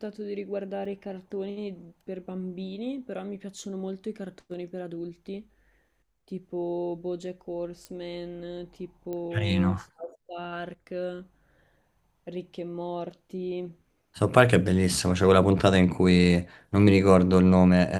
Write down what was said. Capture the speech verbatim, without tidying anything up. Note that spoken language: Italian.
aspettato di riguardare i cartoni per bambini, però mi piacciono molto i cartoni per adulti, tipo BoJack Horseman, tipo Carino. South Park, Rick e Morty. South Park è bellissimo, c'è quella puntata in cui non mi ricordo il nome,